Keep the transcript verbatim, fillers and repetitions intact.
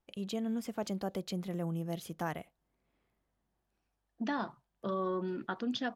Igienă nu se face în toate centrele universitare. Da, atunci